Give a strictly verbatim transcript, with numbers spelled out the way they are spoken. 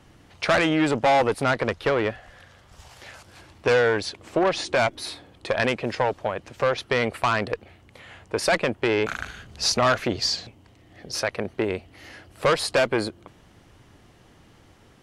Try to use a ball that's not going to kill you. There's four steps to any control point. The first being find it. The second being snarfies. Second B. First step is